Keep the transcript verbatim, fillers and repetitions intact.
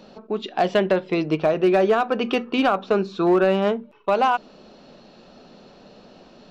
कुछ ऐसा इंटरफेस दिखाई देगा। यहाँ पे देखिए तीन ऑप्शन शो हो रहे हैं। पहला